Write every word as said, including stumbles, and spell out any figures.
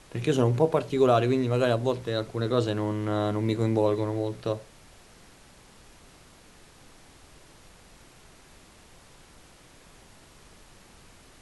Perché io sono un po' particolare, quindi magari a volte alcune cose non, non mi coinvolgono molto.